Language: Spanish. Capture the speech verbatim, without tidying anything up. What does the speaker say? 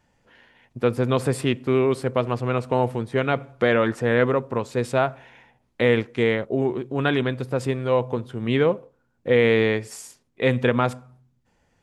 Entonces, no sé si tú sepas más o menos cómo funciona, pero el cerebro procesa el que u- un alimento está siendo consumido. Es- entre más